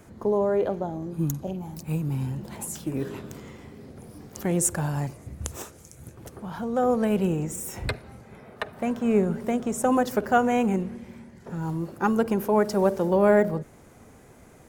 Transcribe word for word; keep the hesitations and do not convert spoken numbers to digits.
glory alone. Mm. Amen. Amen. Bless you. Praise God. Well, hello, ladies. Thank you. Thank you so much for coming, and um, I'm looking forward to what the Lord will